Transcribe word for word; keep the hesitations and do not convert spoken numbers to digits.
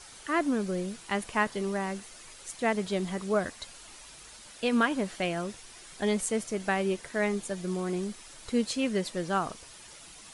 Admirably as Captain Ragg's stratagem had worked, it might have failed, unassisted by the occurrence of the morning, to achieve this result.